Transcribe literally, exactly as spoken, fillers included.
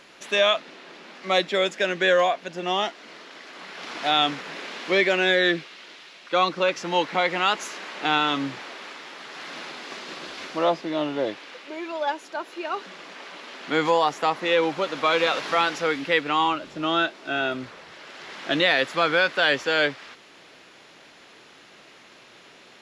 Out, made sure it's going to be alright for tonight. Um, we're going to go and collect some more coconuts. Um, what else are we going to do? Move all our stuff here. Move all our stuff here. We'll put the boat out the front so we can keep an eye on it tonight. Um, and yeah, it's my birthday, so